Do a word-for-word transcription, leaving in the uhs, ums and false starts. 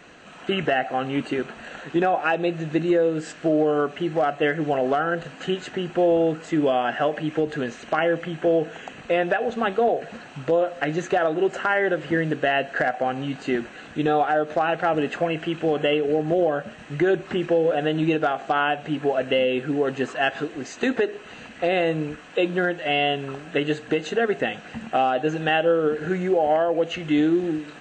feedback on YouTube. You know, I made the videos for people out there who want to learn, to teach people, to uh, help people, to inspire people, and that was my goal. But I just got a little tired of hearing the bad crap on YouTube. You know, I reply probably to twenty people a day or more, good people, and then you get about five people a day who are just absolutely stupid and ignorant, and they just bitch at everything. Uh, it doesn't matter who you are, what you do.